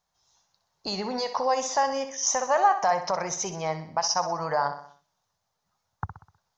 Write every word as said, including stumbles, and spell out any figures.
Iruñekoa izanik, zer dela eta etorri zinen Basaburura?